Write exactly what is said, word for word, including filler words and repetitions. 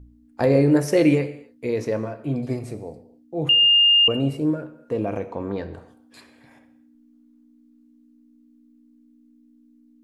Ahí hay una serie, eh, se llama Invincible. Uf, buenísima, te la recomiendo.